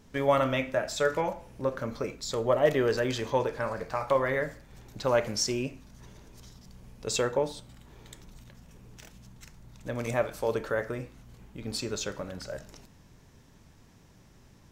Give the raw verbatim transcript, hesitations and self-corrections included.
We want to make that circle look complete. So what I do is I usually hold it kind of like a taco right here until I can see the circles. Then when you have it folded correctly, you can see the circle on the inside.